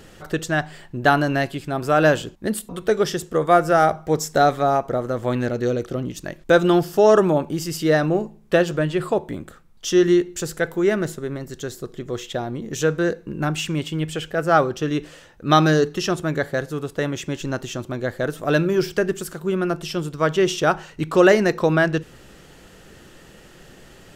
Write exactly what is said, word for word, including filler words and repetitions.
faktyczne dane, na jakich nam zależy. Więc do tego się sprowadza podstawa, prawda, wojny radioelektronicznej. Pewną formą E C C M-u też będzie hopping, czyli przeskakujemy sobie między częstotliwościami, żeby nam śmieci nie przeszkadzały, czyli mamy tysiąc megaherców, dostajemy śmieci na tysiąc megaherców, ale my już wtedy przeskakujemy na tysiąc dwadzieścia i kolejne komendy